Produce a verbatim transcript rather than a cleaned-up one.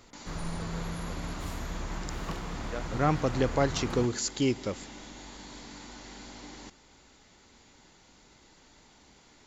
Рампа для пальчиковых скейтов.